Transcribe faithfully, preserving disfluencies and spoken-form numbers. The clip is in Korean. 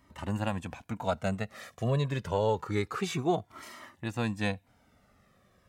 다른 사람이 좀 바쁠 것 같다는데 부모님들이 더 그게 크시고 그래서 이제